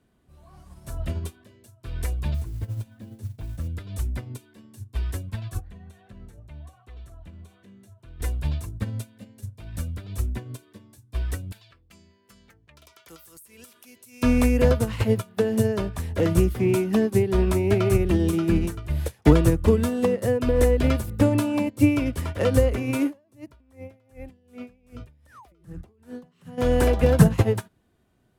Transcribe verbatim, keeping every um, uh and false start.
تفاصيل كتيرة بحبها اهي فيها بالملي، وانا كل امالي في دنيتي الاقيها بتملي، فيها كل حاجة بحبها